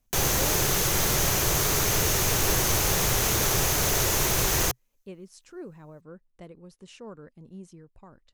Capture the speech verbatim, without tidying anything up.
It is true, however, that it was the shorter and easier part.